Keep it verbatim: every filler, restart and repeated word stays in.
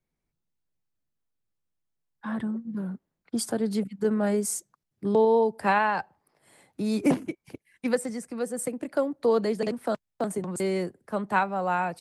Caramba, que história de vida mais louca! E e você disse que você sempre cantou desde a infância, então você cantava lá